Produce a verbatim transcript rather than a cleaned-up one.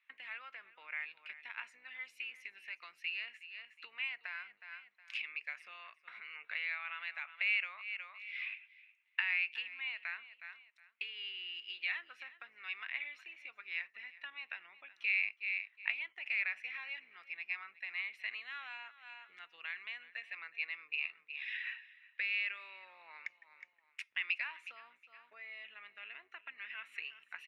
es algo temporal, que estás haciendo ejercicio, entonces consigues tu meta, que en mi caso nunca llegaba a la meta, pero a X meta, y, y ya, entonces pues no hay más ejercicio porque llegaste a esta meta, ¿no? Porque hay gente que gracias a Dios no tiene que mantenerse ni nada, naturalmente se mantienen bien, pero en mi caso, pues lamentablemente pues no es así, así